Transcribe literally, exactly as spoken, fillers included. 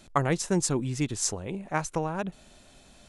"Are knights then so easy to slay?" asked the lad.